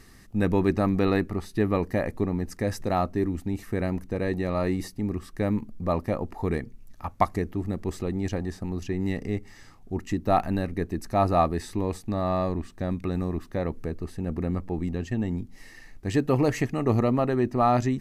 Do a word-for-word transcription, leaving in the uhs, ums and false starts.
nebo by tam byly prostě velké ekonomické ztráty různých firm, které dělají s tím Ruskem velké obchody. A pak je tu v neposlední řadě samozřejmě i určitá energetická závislost na ruském plynu, ruské ropě, to si nebudeme povídat, že není. Takže tohle všechno dohromady vytváří